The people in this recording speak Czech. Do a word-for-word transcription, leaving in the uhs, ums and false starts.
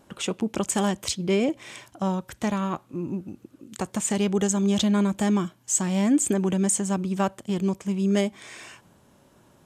workshopů pro celé třídy, která ta, ta série bude zaměřena na téma science. Nebudeme se zabývat jednotlivými